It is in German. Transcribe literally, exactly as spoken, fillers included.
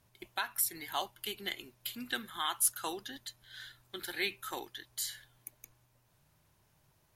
Die Bugs sind die Hauptgegner in Kingdom Hearts Coded und Recoded.